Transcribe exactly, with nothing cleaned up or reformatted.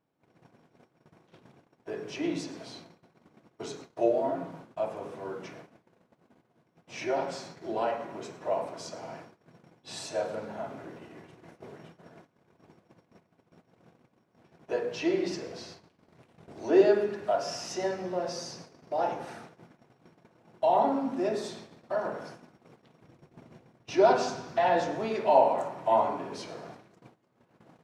that Jesus was born of a virgin, just like it was prophesied seven hundred years before his birth. That Jesus lived a sinless life on this earth, just as we are on this earth.